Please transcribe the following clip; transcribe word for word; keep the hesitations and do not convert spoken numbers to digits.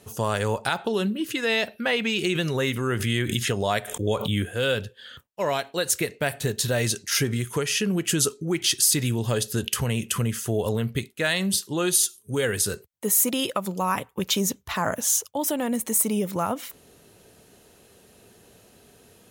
or Apple, and if you're there, maybe even leave a review if you like what you heard. All right, let's get back to today's trivia question, which was which city will host the twenty twenty-four Olympic Games? Luce, where is it? The City of Light, which is Paris, also known as the City of Love.